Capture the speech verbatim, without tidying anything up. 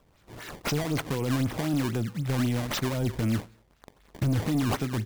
So that was cool, and then finally the venue actually opened. And the thing is that the